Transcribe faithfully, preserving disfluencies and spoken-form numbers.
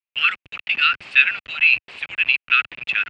వారు పూర్తిగా శరణు కోరి శివుడిని ప్రార్థించారు.